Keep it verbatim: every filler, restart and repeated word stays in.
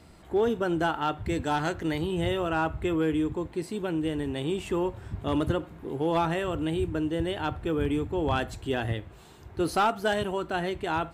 कोई बंदा आपके ग्राहक नहीं है और आपके वीडियो को किसी बंदे ने नहीं शो मतलब हुआ है और नहीं बंदे ने आपके वीडियो को वॉच किया है, तो साफ जाहिर होता है कि आप